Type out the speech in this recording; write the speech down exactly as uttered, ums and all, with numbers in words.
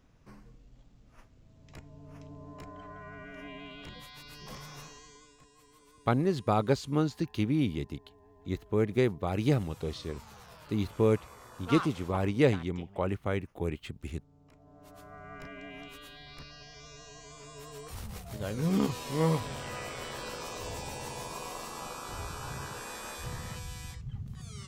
پننِس باغس منٛز تہٕ کیوی ییٚتِکۍ یِتھ پٲٹھۍ گٔے واریاہ مُتٲثر تہٕ یِتھ پٲٹھۍ ییٚتِچ واریاہ یِم کالِفایڈ کورِ چھِ بِہِتھ